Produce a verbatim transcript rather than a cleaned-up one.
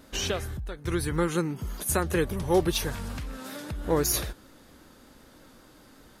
Щас, так, друзі, ми вже в центрі Дрогобича. Ось.